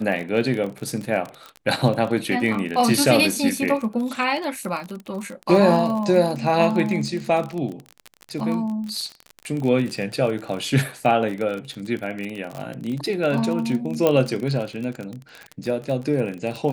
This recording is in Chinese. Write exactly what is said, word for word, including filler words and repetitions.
哪个这个 percentile， 然后它会决定你的绩效的级别。哦，就这些信息都是公开的是吧？就都是。对啊，哦、对啊，它还会定期发布，哦、就跟中国以前教育考试发了一个成绩排名一样啊。你这个周只工作了九个小时，那可能你就要掉队了，你在后